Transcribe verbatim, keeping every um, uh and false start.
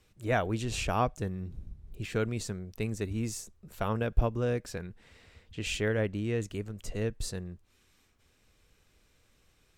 yeah, we just shopped, and he showed me some things that he's found at Publix and just shared ideas, gave him tips. And